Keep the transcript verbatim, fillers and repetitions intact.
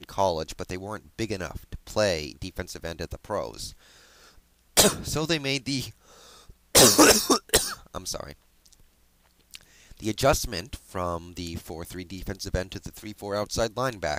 in college, but they weren't big enough to play defensive end at the pros. So they made the I'm sorry. The adjustment from the four three defensive end to the three four outside linebacker.